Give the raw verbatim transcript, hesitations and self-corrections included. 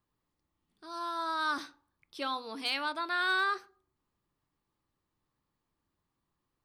ああ、今日も平和だな。